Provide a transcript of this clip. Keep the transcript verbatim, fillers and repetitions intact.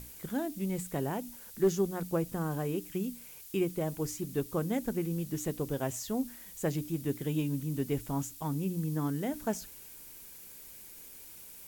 Grain d'une escalade, le journal Kouaitan écrit « Il était impossible de connaître les limites de cette opération. S'agit-il de créer une ligne de défense en éliminant l'infrastructure »